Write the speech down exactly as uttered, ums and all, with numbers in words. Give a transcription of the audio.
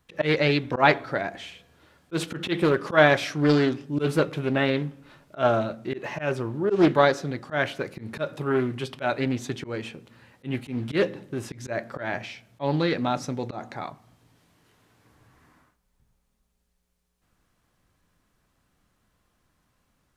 A A Bright Crash. This particular crash really lives up to the name. Uh, it has a really bright scented crash that can cut through just about any situation. And you can get this exact crash only at my symbol dot com.